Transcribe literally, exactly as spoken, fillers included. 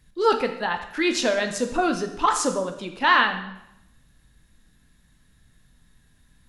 Look at that creature and suppose it possible if you can.